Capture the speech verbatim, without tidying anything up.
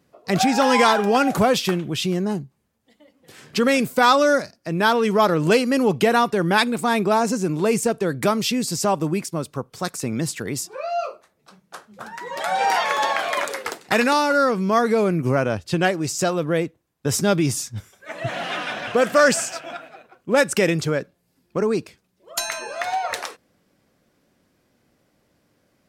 And she's only got one question. Was she in then? Jermaine Fowler and Natalie Rotter-Lateman will get out their magnifying glasses and lace up their gumshoes to solve the week's most perplexing mysteries. And in honor of Margot and Greta, tonight we celebrate the Snubbies. But first, let's get into it. What a week.